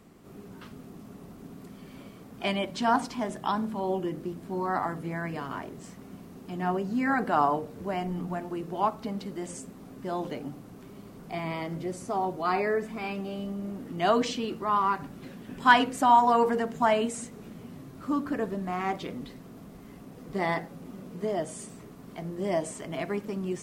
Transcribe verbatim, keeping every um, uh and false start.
And it just has unfolded before our very eyes. You know, a year ago, when, when we walked into this building and just saw wires hanging, no sheetrock, pipes all over the place, who could have imagined that this and this and everything you